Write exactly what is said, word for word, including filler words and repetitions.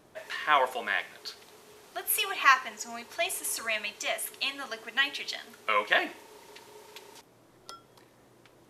A powerful magnet. Let's see what happens when we place the ceramic disc in the liquid nitrogen. Okay.